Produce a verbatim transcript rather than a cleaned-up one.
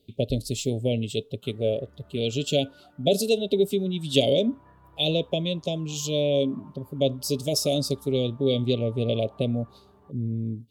i potem chce się uwolnić od takiego, od takiego życia. Bardzo dawno tego filmu nie widziałem, ale pamiętam, że to chyba ze dwa seanse, które odbyłem wiele, wiele lat temu,